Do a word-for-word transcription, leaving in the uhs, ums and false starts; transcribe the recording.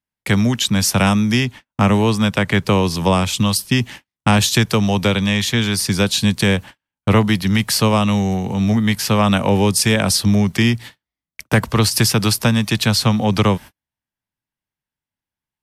mučné srandy a rôzne takéto zvláštnosti a ešte to modernejšie, že si začnete robiť mixovanú, mixované ovocie a smoothie, tak proste sa dostanete časom od rov.